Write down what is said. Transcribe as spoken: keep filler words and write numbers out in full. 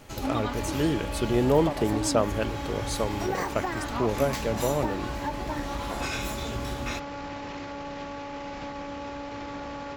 arbetslivet. Så det är någonting i samhället då som faktiskt påverkar barnen.